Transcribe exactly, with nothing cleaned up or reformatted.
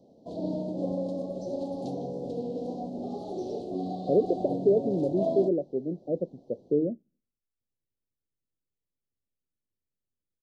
طب انت بتعرف توازن ما بين شغلك وبين حياتك الشخصيه؟